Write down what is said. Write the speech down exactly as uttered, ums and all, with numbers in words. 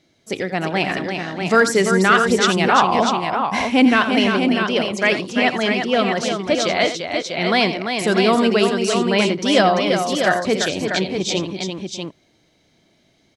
that you're going to land, land versus, versus not pitching not at, all, pitching at all and not and landing and deals, landing, right? You can't land a deal unless you pitch it and land it. So the only way to land a deal is to start pitching and pitching and pitching.